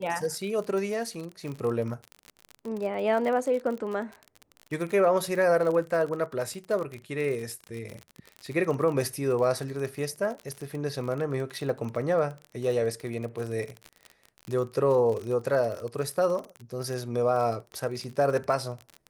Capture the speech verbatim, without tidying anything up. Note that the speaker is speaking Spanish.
Ya. O sea, sí, otro día sin, sin problema. Ya, ¿y a dónde vas a ir con tu ma? Yo creo que vamos a ir a dar la vuelta a alguna placita porque quiere, este, si quiere comprar un vestido, va a salir de fiesta este fin de semana y me dijo que si la acompañaba. Ella ya ves que viene pues de, de otro, de otra, otro estado, entonces me va pues, a visitar de paso.